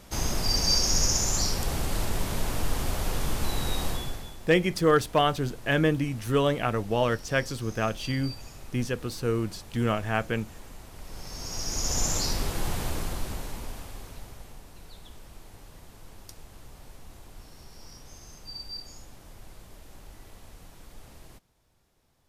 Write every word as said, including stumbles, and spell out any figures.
Thank you to our sponsors, M and D Drilling out of Waller, Texas. Without you, these episodes do not happen.